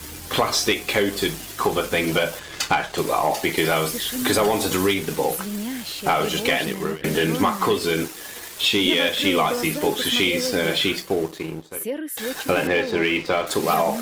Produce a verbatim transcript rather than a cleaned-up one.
plastic coated cover thing, but I took that off because I was because I wanted to read the book. I was just getting it ruined, and my cousin, she uh, she likes these books, so she's uh, she's fourteen, so I lent her to read, so I took that off.